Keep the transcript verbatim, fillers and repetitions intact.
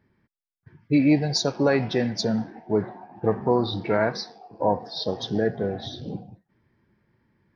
He even supplied Jensen with proposed drafts of such letters.